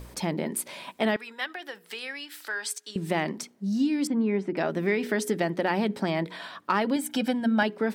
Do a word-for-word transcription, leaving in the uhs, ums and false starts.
attendance. And I remember the very first event, years and years ago, the very first event that I had planned, I was given the microphone